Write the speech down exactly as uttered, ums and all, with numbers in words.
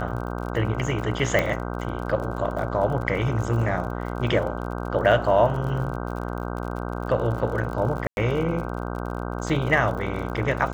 từ những cái gì tôi chia sẻ thì cậu có đã có một cái hình dung nào, như kiểu cậu đã có cậu cậu đã có một cái suy nghĩ nào về cái việc áp